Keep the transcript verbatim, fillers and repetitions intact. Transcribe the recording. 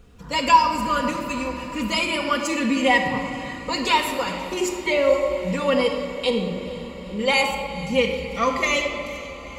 that God was going to do for you because they didn't want you to be that part. But guess what? He's still doing it anyway. Let's get it, okay?